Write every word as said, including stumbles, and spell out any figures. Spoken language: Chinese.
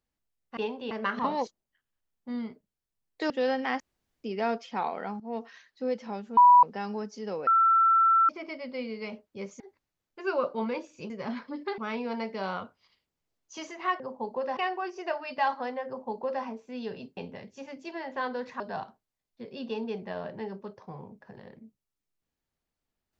点点还蛮然后好吃。嗯，就觉得拿底料调，然后就会调出干锅鸡的味。对对对对对对，也是，就是我我们喜欢的，喜欢用那个。其实它这个火锅的干锅鸡的味道和那个火锅的还是有一点的，其实基本上都差不多，就一点点的那个不同可能。